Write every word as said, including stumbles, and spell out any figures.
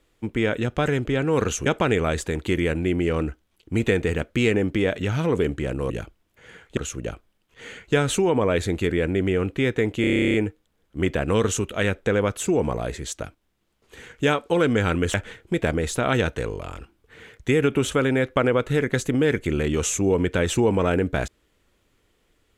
ja parempia norsuja. Japanilaisten kirjan nimi on Miten tehdä pienempiä ja halvempia norsuja. Ja suomalaisen kirjan nimi on tietenkin Mitä norsut ajattelevat suomalaisista. Ja olemmehan me, mitä meistä ajatellaan. Tiedotusvälineet panevat herkästi merkille, jos Suomi tai suomalainen pääsee